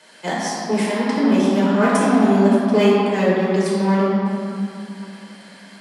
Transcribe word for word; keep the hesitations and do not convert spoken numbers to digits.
Yes, we found him making a hearty meal of plain powder this morning.